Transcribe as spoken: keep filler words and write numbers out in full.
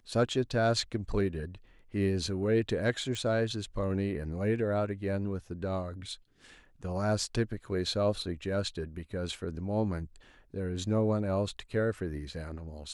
Such a task completed, he is away to exercise his pony and later out again with the dogs. The last typically self-suggested because for the moment there is no one else to care for these animals.